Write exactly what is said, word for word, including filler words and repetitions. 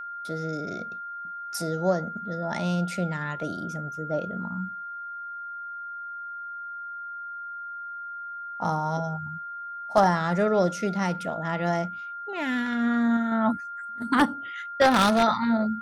就是质问，就是说哎去哪里什么之类的吗？哦，会啊，就如果去太久，它就会喵，就好像说嗯。